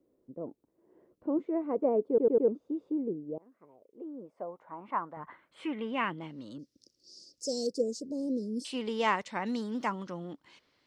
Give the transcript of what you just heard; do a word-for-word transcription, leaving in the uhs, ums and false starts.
动，同时还在救援西西里沿海另一艘船上的叙利亚难民。在九十八名叙利亚船民当中，